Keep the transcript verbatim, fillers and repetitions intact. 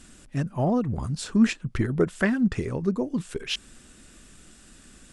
And all at once, who should appear but Fantail the goldfish.